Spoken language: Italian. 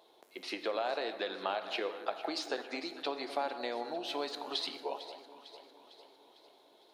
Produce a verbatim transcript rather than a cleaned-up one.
Il titolare del marchio acquista il diritto di farne un uso esclusivo.